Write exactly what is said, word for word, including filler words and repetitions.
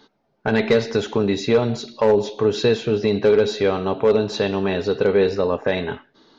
En aquestes condicions, els processos d'integració no poden ser només a través de la feina.